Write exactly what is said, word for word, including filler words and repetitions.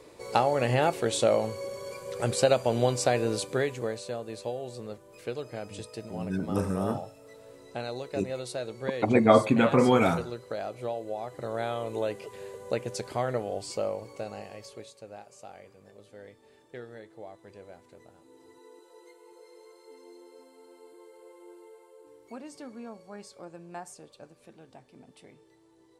hour and a half or so, I'm set up on one side of this bridge where I see all these holes, and the fiddler crabs just didn't want to come out uh-huh. at all. And I look on the other side of the bridge, and legal que dá pra morar. Fiddler crabs are all walking around like like it's a carnival. So then I, I switched to that side, and it was very they were very cooperative after that. What is the real voice or the message of the Fiddler documentary?